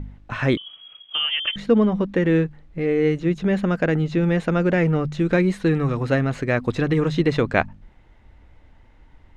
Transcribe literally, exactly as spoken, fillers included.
はい。私どものホテル、えー、じゅういちめいさまからにじゅうめいさまぐらいの中華議室というのがございますが、こちらでよろしいでしょうか。